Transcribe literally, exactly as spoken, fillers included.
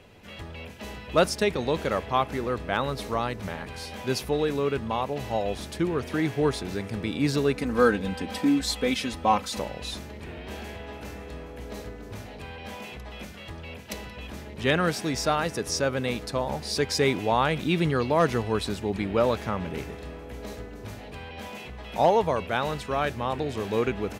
Let's take a look at our popular Balance Ride Max. This fully loaded model hauls two or three horses and can be easily converted into two spacious box stalls. Generously sized at seven eight tall, six eight wide, even your larger horses will be well accommodated. All of our Balance Ride models are loaded with